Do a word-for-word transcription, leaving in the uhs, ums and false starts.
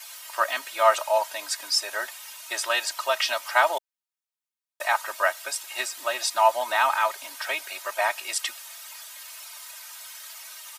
for N P R's All Things Considered, his latest collection of travel after breakfast. His latest novel, now out in trade paperback, is to